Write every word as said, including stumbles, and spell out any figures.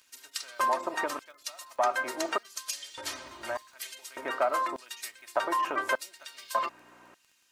मौसम केंद्र के अनुसार हवा के ऊपर के कारण सूरज की तपिश जमीन तक